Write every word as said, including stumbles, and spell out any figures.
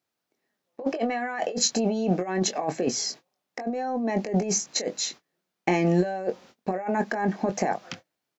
Bukit Merah H D B Branch Office, Tamil Methodist Church, and Le Peranakan Hotel.